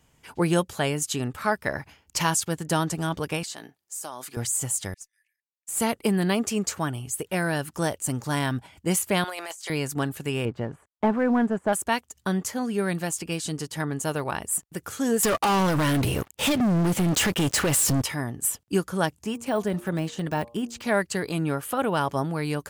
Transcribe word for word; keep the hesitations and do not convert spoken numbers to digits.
where you'll play as June Parker, tasked with a daunting obligation: solve your sister's. Set in the nineteen twenties, the era of glitz and glam, this family mystery is one for the ages. Everyone's a suspect until your investigation determines otherwise. The clues are all around you, hidden within tricky twists and turns. You'll collect detailed information about each character in your photo album, where you'll